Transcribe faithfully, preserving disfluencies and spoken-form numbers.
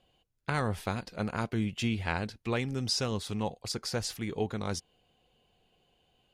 Arafat and Abu Jihad blamed themselves for not successfully organizing